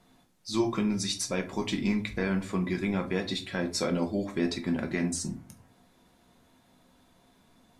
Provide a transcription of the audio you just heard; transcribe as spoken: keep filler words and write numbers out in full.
So können sich zwei Proteinquellen von geringer Wertigkeit zu einer hochwertigen ergänzen.